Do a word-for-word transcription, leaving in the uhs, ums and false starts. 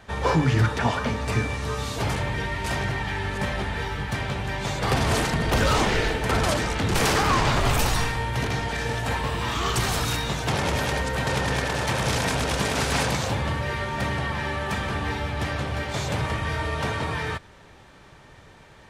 who you're talking to.